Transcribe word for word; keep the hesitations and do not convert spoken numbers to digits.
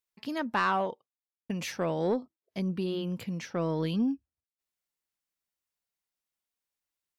talking about control and being controlling,